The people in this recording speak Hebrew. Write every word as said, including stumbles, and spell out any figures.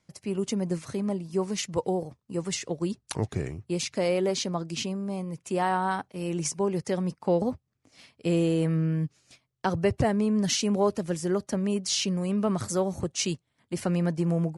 פעילות שמדווחים על יובש בעור, יובש אורי. אוקיי. יש כאלה שמרגישים נטייה לסבול יותר מקור. הרבה פעמים נשים רואות, אבל זה לא תמיד, שינויים במחזור החודשי. לפעמים הדימום